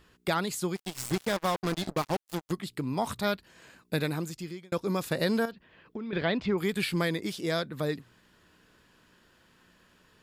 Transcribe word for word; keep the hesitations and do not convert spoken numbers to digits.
gar nicht so richtig sicher war, ob man die überhaupt so wirklich gemocht hat. Und dann haben sich die Regeln auch immer verändert. Und mit rein theoretisch meine ich eher, weil